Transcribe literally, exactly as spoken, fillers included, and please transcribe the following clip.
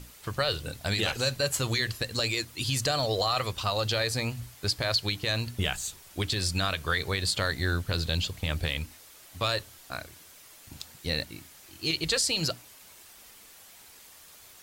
for president. I mean, yes. that, that's the weird thing. Like, it, he's done a lot of apologizing this past weekend. Yes. Which is not a great way to start your presidential campaign. But, uh, yeah, it, it just seems